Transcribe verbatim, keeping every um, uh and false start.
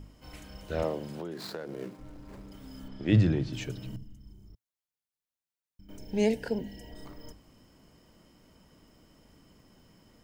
Да вы сами видели эти четки? Мельком.